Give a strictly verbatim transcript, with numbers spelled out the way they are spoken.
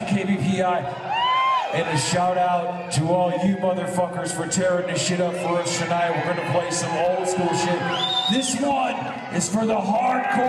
K B P I, and a shout out to all you motherfuckers for tearing this shit up for us tonight. We're gonna play some old school shit. This one is for the hardcore.